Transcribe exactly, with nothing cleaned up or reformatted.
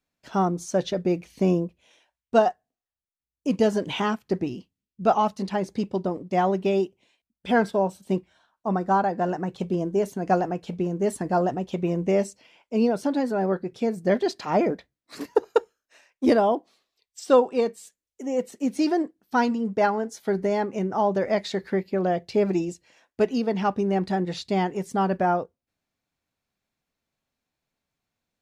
becomes such a big thing, but it doesn't have to be. But oftentimes people don't delegate. Parents will also think, oh my God, I got to let my kid be in this, and I got to let my kid be in this, and I got to let my kid be in this. And, you know, sometimes when I work with kids, they're just tired, you know? So it's, it's, it's even finding balance for them in all their extracurricular activities, but even helping them to understand it's not about